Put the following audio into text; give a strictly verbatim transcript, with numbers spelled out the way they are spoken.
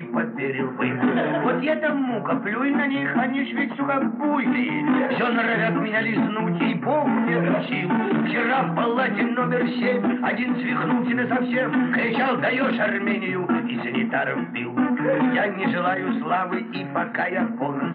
Подберил пойму. Вот я-то мука, плюй на них, они ж ведь, сука, буйные. Все норовят меня лизнуть, и Бог мне учил. Вчера в палате номер семь один свихнулся насовсем, кричал: даешь Армению, и санитаров бил. Я не желаю славы, и пока я полон